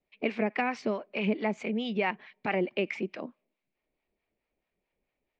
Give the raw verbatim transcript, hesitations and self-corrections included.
El fracaso es la semilla para el éxito.